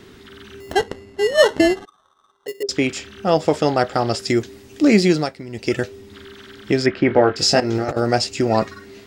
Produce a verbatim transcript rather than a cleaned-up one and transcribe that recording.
Speech. I'll fulfill my promise to you. Please use my communicator. Use the keyboard to send whatever message you want.